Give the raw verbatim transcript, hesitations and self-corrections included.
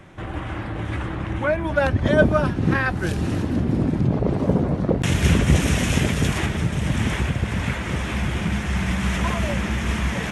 When will that ever happen?